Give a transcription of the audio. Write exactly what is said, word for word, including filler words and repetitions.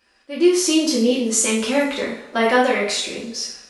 They do seem to meet in the same character, like other extremes.